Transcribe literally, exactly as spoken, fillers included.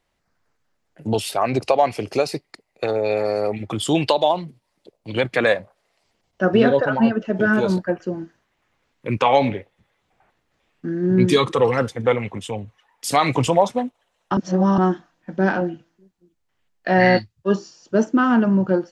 بص، عندك طبعا في الكلاسيك آه، ام كلثوم طبعا، من غير كلام. طب دي ايه اكتر رقم اغنيه واحد في بتحبها لام الكلاسيك. كلثوم؟ انت عمري. انت ايه امم اكتر اغنيه بتحبها لام كلثوم؟ تسمع ام كلثوم اصلا؟ اه طبعا بحبها قوي. أه مم. بص، بسمع لأم كلثوم